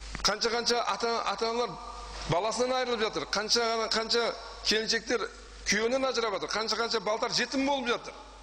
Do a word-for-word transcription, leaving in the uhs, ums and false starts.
Kança-kança ata-analar balasından ayrılıp жатыр. Kança-kança kelinçектер kүйеуінен ажырап жатыр. Kança-kança балдар жетім болып жатыр.